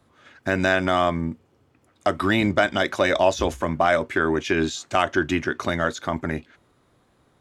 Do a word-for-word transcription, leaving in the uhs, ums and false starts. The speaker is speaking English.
And then um, a green bentonite clay also from BioPure, which is Doctor Diedrich Klingart's company.